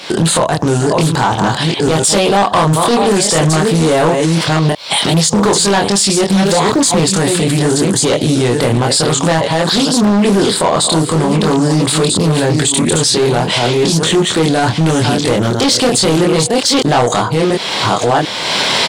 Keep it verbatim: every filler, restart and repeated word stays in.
for at møde en partner. Jeg taler om Frivillighedsdanmark. Vi er jo, jeg vil næsten gå så langt at sige, at vi er verdensmestre i frivillighed her i Danmark, så der skulle være rig mulighed for at støde på nogen derude i en forening eller en bestyrelse eller en klub eller noget helt andet. Det skal jeg tale med til Laura.